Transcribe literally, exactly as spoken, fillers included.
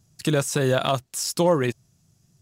skulle jag säga att story